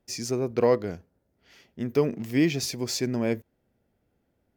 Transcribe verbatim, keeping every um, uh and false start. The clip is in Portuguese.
precisa da droga. Então, veja se você não é